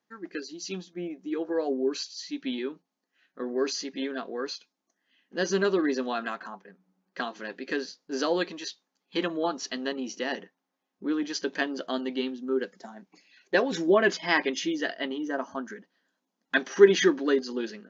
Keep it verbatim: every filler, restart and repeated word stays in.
because he seems to be the overall worst C P U, or worst C P U, not worst. And that's another reason why I'm not confident. Confident because Zelda can just hit him once and then he's dead. Really just depends on the game's mood at the time. That was one attack and she's at, and he's at one hundred. I'm pretty sure Blade's losing this.